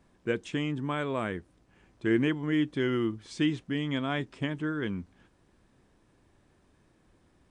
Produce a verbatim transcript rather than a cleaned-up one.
that changed my life, to enable me to cease being an eye canter and